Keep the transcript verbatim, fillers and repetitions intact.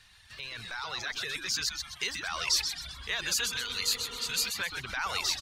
and Bally's. Actually, I think this is is Bally's. Yeah, this is Newly's. So this is connected to Bally's.